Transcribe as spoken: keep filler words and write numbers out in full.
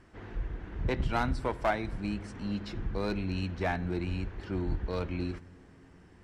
It runs for five weeks each early January through early